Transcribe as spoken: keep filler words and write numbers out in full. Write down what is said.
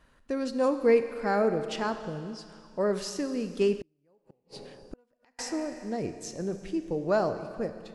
There was no great crowd of chaplains or of silly gaping yokels, but of excellent knights and of people well equipped.